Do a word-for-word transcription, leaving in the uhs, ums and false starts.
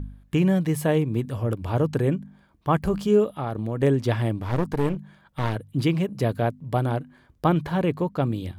ᱴᱤᱱᱟ ᱫᱮᱥᱟᱭ ᱢᱤᱫᱦᱚᱲ ᱵᱷᱟᱨᱚᱛ ᱨᱮᱱ ᱯᱟᱴᱷᱚᱠᱤᱭᱟᱹ ᱟᱨ ᱢᱚᱰᱮᱞ ᱡᱟᱦᱟᱸᱭ ᱵᱷᱟᱨᱚᱛ ᱨᱮᱱ ᱟᱨ ᱡᱮᱜᱮᱫ ᱡᱟᱠᱟᱛ ᱵᱟᱱᱟᱨ ᱯᱟᱱᱛᱷᱟ ᱨᱮᱠᱚ ᱠᱟᱹᱢᱤᱭᱟ ᱾